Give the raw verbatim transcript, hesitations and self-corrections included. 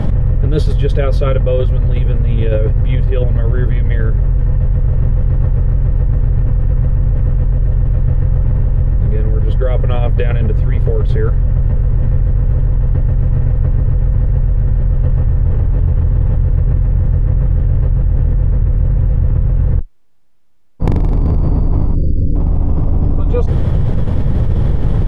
And this is just outside of Bozeman, leaving the uh, Butte Hill in my rearview mirror. Again, we're just dropping off down into Three Forks here. So just